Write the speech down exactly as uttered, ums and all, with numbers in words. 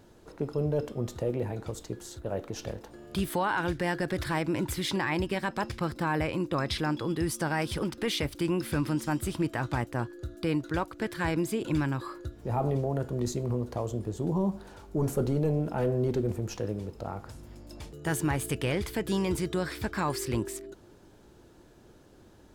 gegründet und tägliche Einkaufstipps bereitgestellt. Die Vorarlberger betreiben inzwischen einige Rabattportale in Deutschland und Österreich und beschäftigen fünfundzwanzig Mitarbeiter. Den Blog betreiben sie immer noch. Wir haben im Monat um die siebenhunderttausend Besucher und verdienen einen niedrigen fünfstelligen Betrag. Das meiste Geld verdienen sie durch Verkaufslinks.